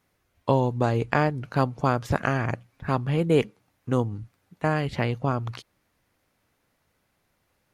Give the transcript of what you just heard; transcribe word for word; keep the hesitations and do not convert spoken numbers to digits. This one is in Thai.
โอไบอันทำความสะอาดทำให้เด็กหนุ่มได้ใช้ความคิด